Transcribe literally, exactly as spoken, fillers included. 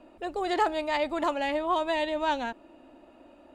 แล้วกูจะทำยังไงกูทำอะไรให้พ่อแม่ได้บ้างอะ